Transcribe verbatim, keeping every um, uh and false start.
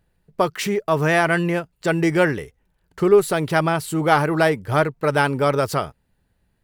पक्षी अभयारण्य चण्डीगढले ठुलो सङ्ख्यामा सुगाहरूलाई घर प्रदान गर्दछ।